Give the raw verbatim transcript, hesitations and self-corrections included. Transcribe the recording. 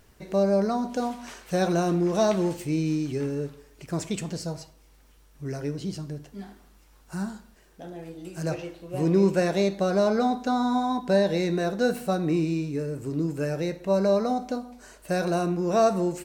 Pas longtemps, faire l'amour à vos filles. Les conscrits chantaient ça aussi. Vous l'avez aussi sans doute. Non. Hein? Dans la liste Alors, que j'ai trouvé vous nous verrez pas là longtemps, père et mère de famille. Vous nous verrez pas là longtemps, faire l'amour à vos filles.